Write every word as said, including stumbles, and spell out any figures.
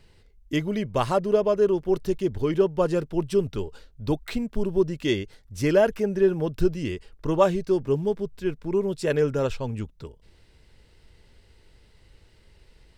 এগুলি বাহাদুরাবাদের ওপর থেকে ভৈরব বাজার পর্যন্ত দক্ষিণ পূর্ব দিকে জেলার কেন্দ্রের মধ্য দিয়ে প্রবাহিত ব্রহ্মপুত্রের পুরনো চ্যানেল দ্বারা সংযুক্ত।